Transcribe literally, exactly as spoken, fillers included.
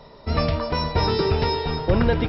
ఉన్నతి